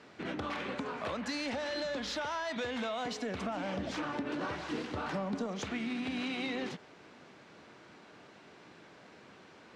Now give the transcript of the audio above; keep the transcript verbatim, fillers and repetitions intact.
Und die helle Scheibe leuchtet weit, kommt und spielt.